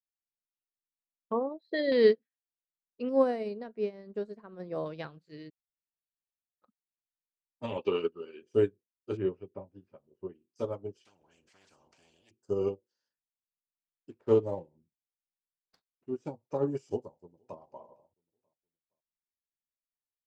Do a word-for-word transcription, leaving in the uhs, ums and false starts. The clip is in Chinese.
哦，是因为那边就是他们有养殖。哦，对对对，所以而且有些当地可能会在那边吃我也非常便宜，一颗一颗那种就像大约手掌这么大吧，